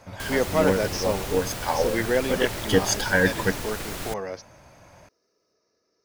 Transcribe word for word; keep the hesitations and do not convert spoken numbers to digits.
We are part of that soul, so we rarely but it gets tired quick. Working for us.